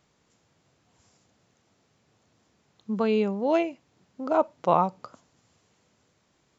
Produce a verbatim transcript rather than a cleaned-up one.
боевой гопак